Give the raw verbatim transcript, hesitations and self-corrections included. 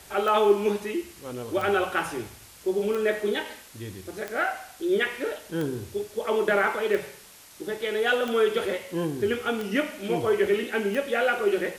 allahul muhti wa anal qasim kooku mënul nekk ku ñàkk parce que ñàkk ku ku amul dara koy def bu fekkee ne yàlla mooy joxe te lim am yëpp moo koy joxe li ñu am yëpp yàllaa koy joxe